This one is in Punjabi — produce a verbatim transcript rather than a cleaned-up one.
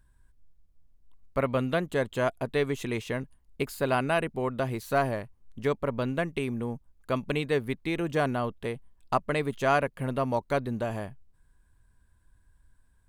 ਪ੍ਰਬੰਧਨ ਚਰਚਾ ਅਤੇ ਵਿਸ਼ਲੇਸ਼ਣ ਇੱਕ ਸਲਾਨਾ ਰਿਪੋਰਟ ਦਾ ਹਿੱਸਾ ਹੈ ਜੋ ਪ੍ਰਬੰਧਨ ਟੀਮ ਨੂੰ ਕੰਪਨੀ ਦੇ ਵਿੱਤੀ ਰੁਝਾਨਾਂ ਉੱਤੇ ਆਪਣੇ ਵਿਚਾਰ ਰੱਖਣ ਦਾ ਮੌਕਾ ਦਿੰਦਾ ਹੈ।